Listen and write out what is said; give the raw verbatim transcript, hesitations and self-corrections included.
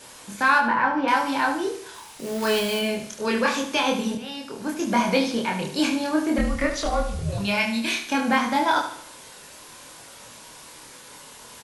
صعب قوي قوي قوي. و... والواحد تعب هناك. بصي اتبهدلت الامان يعني. بصي ده ما كانش عادي يعني، كان بهدله